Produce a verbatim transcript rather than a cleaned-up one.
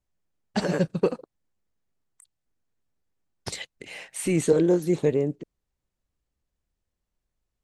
Sí, son los diferentes.